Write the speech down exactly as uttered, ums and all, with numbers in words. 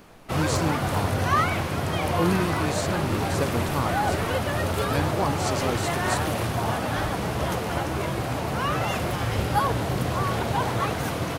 He seemed fine, only he stumbled several times, and once as I stood still.